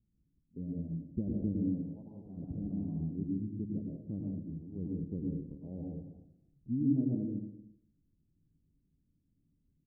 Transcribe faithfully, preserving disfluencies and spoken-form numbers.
And got them all the way down to Panama. We just got that front end way, way, way for all. Do you have any